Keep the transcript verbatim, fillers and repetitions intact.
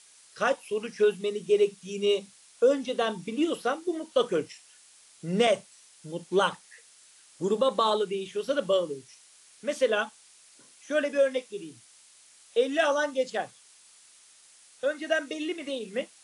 kaç soru çözmeni gerektiğini önceden biliyorsan bu mutlak ölçüt. Net, mutlak. Gruba bağlı değişiyorsa da bağlı ölçüt. Mesela şöyle bir örnek vereyim. elli alan geçer. Önceden belli mi değil mi?